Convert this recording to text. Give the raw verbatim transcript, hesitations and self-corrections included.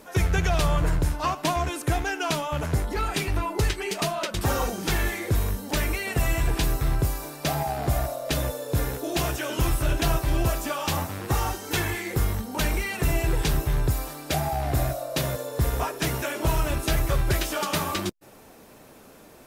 Think they're gone, our party's coming on. You're either with me or don't me. Bring it in. Would you loosen up? Would you hug me? Bring it in. I think they wanna take a picture.